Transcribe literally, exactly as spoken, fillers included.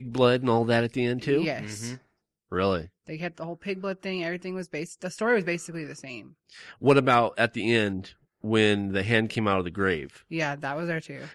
blood and all that at the end too? Yes. Mm-hmm. Really? They kept the whole pig blood thing. Everything was based. The story was basically the same. What about at the end when the hand came out of the grave? Yeah, that was there too.